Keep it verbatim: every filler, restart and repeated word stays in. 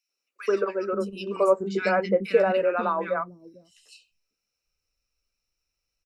quello che loro ti dicono semplicemente per avere la laurea.